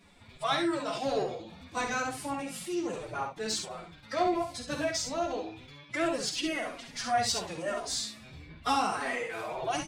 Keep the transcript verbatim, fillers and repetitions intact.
Fire in the hole. I got a funny feeling about this one. Go up to the next level. Gun is jammed. Try something else. I uh, like